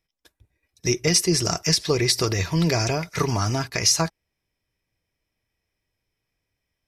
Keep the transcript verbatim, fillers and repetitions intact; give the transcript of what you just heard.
Li estis la esploristo de hungara, rumana kaj saksa lingvoj.